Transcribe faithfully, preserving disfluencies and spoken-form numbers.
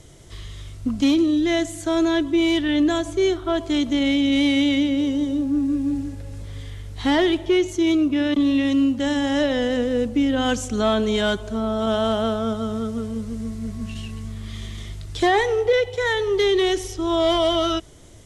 Dinle sana bir nasihat edeyim. Herkesin gönlünde bir arslan yatar. Kendi kendine sor.